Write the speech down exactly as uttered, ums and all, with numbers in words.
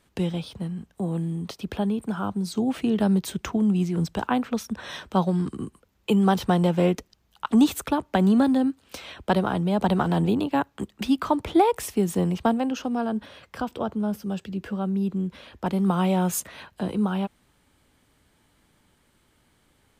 berechnen. Und die Planeten haben so viel damit zu tun, wie sie uns beeinflussen, warum in manchmal in der Welt nichts klappt, bei niemandem, bei dem einen mehr, bei dem anderen weniger. Und wie komplex wir sind. Ich meine, wenn du schon mal an Kraftorten warst, zum Beispiel die Pyramiden, bei den Mayas, äh, im Maya,